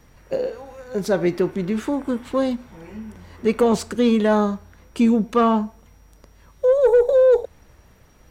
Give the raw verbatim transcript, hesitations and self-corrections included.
Euh, ça va être au Puy du Fou, quelquefois. Oui. Les conscrits, là, qui ou pas.